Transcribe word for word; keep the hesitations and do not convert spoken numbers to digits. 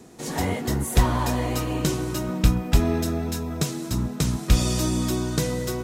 Tränenzeit.